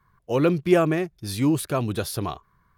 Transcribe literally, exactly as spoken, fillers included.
Olympia میں زیوس کا مجسمہ